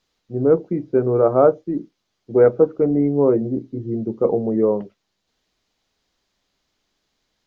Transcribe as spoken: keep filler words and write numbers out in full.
Nyuma yo kwisenura hasi, ngo yafashwe n'inkongi ihinduka umuyonga.